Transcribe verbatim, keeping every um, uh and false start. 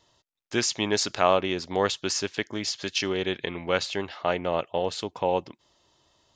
This municipality is more specifically situated in western Hainaut, also called